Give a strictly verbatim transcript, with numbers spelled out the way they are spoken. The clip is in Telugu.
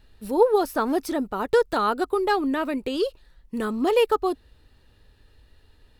"""వు ఓ సంవత్సరం పాటు తాగకుండా ఉన్నావంటే నమ్మలేకపో."